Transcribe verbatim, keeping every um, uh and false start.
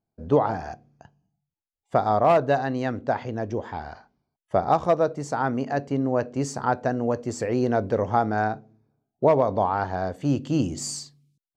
دعاء، فأراد أن يمتحن جحا، فأخذ تسعمائة وتسعة وتسعين درهما ووضعها في كيس،